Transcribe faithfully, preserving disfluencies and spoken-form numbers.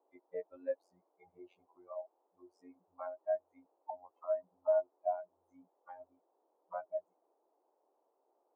epilepsy in Haitian Creole. You'll say Malkadi one more time. Malkadi, Malkadi, Malkadi.